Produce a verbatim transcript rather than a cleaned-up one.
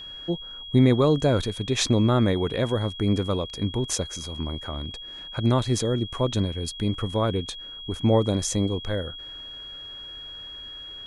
We may well doubt if additional mammae would ever have been developed in both sexes of mankind, had not his early progenitors been provided with more than a single pair.